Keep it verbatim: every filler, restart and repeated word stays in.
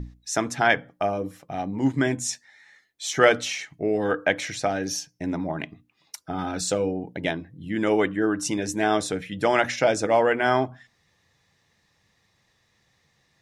some type of uh, movement, stretch, or exercise in the morning. Uh, so again, you know what your routine is now. So if you don't exercise at all right now,